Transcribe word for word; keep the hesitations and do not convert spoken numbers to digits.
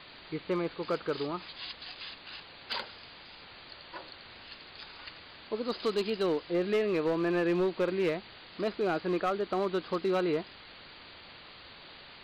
इससे मैं इसको कट कर दूंगा। ओके दोस्तों, देखिए जो एयर लेयरिंग है वो मैंने रिमूव कर ली है। मैं इसको यहाँ से निकाल देता हूँ, जो छोटी वाली है